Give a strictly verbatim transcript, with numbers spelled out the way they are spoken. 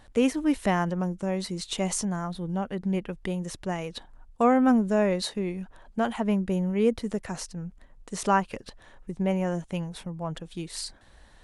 These will be found among those whose chests and arms will not admit of being displayed, or among those who, not having been reared to the custom, dislike it, with many other things from want of use.